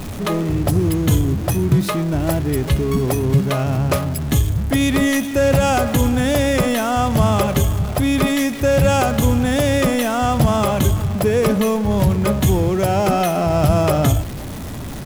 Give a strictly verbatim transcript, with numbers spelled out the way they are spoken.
বন্ধু পুরিস না রে তোরা, পীড়িতের আগুনে আমার, পীড়িতের আগুনে আমার দেহ মন পোড়া।